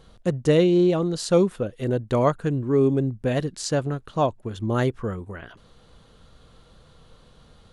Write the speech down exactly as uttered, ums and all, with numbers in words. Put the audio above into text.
A day on the sofa in a darkened room in bed at seven o'clock was my program.